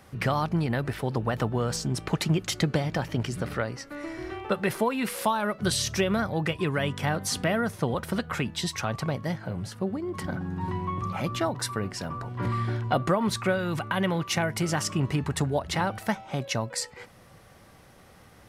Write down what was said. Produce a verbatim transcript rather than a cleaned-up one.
Garden, you know, before the weather worsens. Putting it to bed, I think is the phrase. But before you fire up the strimmer or get your rake out, spare a thought for the creatures trying to make their homes for winter. Hedgehogs, for example. A Bromsgrove Animal Charity is asking people to watch out for hedgehogs.